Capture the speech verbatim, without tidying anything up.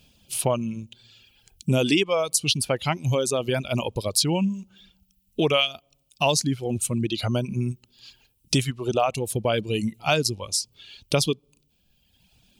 von einer Leber zwischen zwei Krankenhäuser während einer Operation oder Auslieferung von Medikamenten, Defibrillator vorbeibringen, all sowas. Das wird